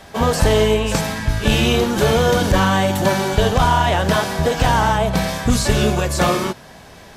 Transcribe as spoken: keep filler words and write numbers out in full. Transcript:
Almost eight in the night, wondered why I'm not the guy whose silhouette's on